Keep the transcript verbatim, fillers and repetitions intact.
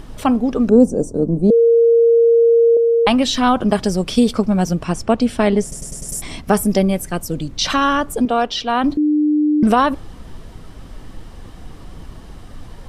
von Gut und Böse ist irgendwie. Eingeschaut und dachte so, okay, ich gucke mir mal so ein paar Spotify-Lists. Was sind denn jetzt gerade so die Charts in Deutschland? War